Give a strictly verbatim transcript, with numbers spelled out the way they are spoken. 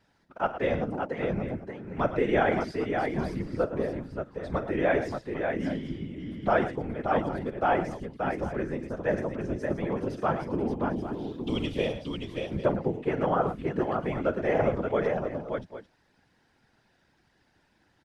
A Terra, a Terra tem materiais, materiais possíveis da Terra. Os materiais, materiais e tais como metais, os metais que estão presentes na Terra, estão presentes também em outras partes do, do, do universo, do universo. Então, por que não há vida, não há vida da Terra? Não pode, não pode, pode.